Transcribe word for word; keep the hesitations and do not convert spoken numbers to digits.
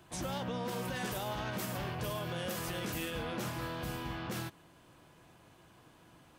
Troubles that are tormenting you.